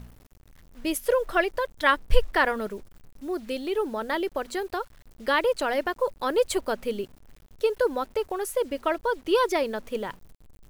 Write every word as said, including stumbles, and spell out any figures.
ବିଶୃଙ୍ଖଳିତ ଟ୍ରାଫିକ୍ କାରଣରୁ ମୁଁ ଦିଲ୍ଲୀରୁ ମନାଲି ପର୍ଯ୍ୟନ୍ତ ଗାଡ଼ି ଚଳାଇବାକୁ ଅନିଚ୍ଛୁକ ଥିଲି, କିନ୍ତୁ ମୋତେ କୌଣସି ବିକଳ୍ପ ଦିଆଯାଇନଥିଲା।